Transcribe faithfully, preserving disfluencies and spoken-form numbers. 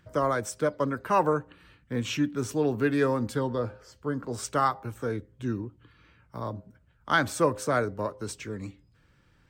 Thought I'd step undercover and shoot this little video until the sprinkles stop if they do. Um, I am so excited about this journey.